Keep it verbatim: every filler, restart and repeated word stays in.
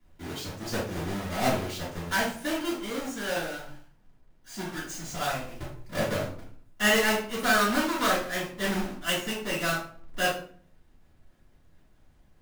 Or something. Is that the Illuminati or something? I think it is a secret society. Okay. And I, if I remember right, I, then I think they got that.